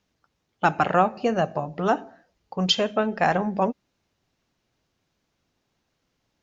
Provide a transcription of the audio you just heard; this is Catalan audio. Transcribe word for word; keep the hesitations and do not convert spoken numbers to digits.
La parròquia de Pobla conserva encara un bon